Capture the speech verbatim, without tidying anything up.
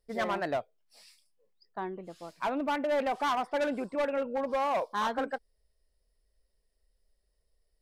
ഞാൻ വന്നല്ലോ കണ്ടില്ല പോട്ടെ അതൊന്നും പണ്ട് കാര്യമില്ല ഒക്കെ അവസ്ഥകളും ചുറ്റുപാടുകളും കൂടുമ്പോ